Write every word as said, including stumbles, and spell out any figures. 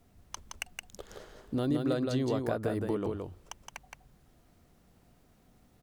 Nani belanji wakata ibolo.